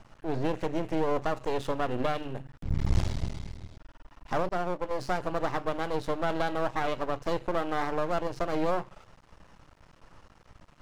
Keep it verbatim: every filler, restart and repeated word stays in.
wasiirka diinta iyo waqaafta ee Somaliland. xarunta xuquuqul insaanka madaxa bannaan ee Somaliland waxa ay qabatay kulan looga arinsanayo